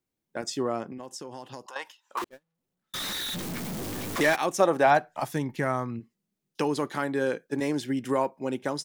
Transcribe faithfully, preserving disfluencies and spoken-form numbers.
That's your uh, not so hot hot take. Okay. Yeah, outside of that, I think um, those are kind of the names we drop when it comes